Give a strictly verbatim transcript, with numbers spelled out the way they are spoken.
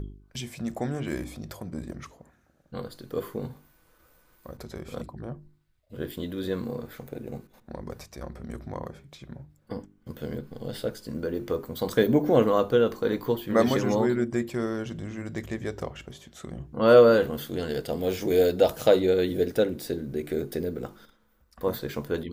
J'ai fini combien? J'avais fini trente-deuxième, je crois. Non, c'était pas fou, hein. Ouais, toi, t'avais Ouais. fini combien? J'avais fini douzième, moi, championnat du monde. Ouais, bah t'étais un peu mieux que moi, ouais, effectivement. Ouais, un peu mieux. Ouais, c'est vrai que c'était une belle époque. On s'entraînait beaucoup, hein, je me rappelle, après les cours, tu Bah venais moi, chez je jouais moi. le deck, euh, je jouais le deck Léviator, je sais pas si tu te souviens. Ouais, ouais, je me souviens. Attends, moi, je jouais à Darkrai euh, Yveltal, c'est le deck euh, Ténèbres, là. Bref, c'est les championnats du